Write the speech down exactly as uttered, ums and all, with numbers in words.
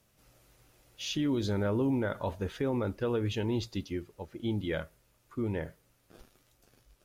She was an alumna of the Film and Television Institute of India, Pune.